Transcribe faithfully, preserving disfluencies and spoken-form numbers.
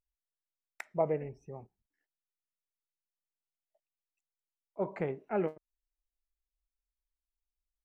Va benissimo. Ok, allora.